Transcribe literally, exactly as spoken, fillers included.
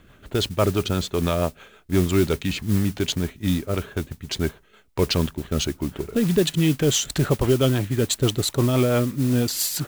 też bardzo często nawiązuje do jakichś mitycznych i archetypicznych początków naszej kultury. No i widać w niej też, w tych opowiadaniach widać też doskonale